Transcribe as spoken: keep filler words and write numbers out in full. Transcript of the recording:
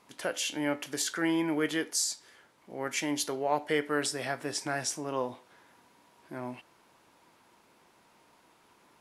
touch, you know, to the screen widgets or change the wallpapers. They have this nice little, you know,